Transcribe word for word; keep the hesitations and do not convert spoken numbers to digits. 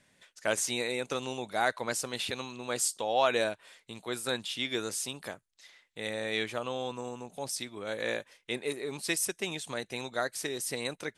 Os caras assim entram num lugar, começam a mexer num- numa história, em coisas antigas, assim, cara. É, eu já não, não, não consigo. É, é, eu eu não sei se você tem isso, mas tem lugar que você, você entra